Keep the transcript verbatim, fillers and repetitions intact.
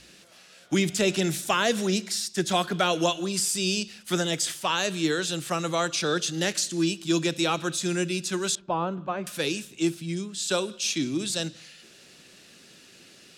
We've taken five weeks to talk about what we see for the next five years in front of our church. Next week, you'll get the opportunity to respond by faith if you so choose. And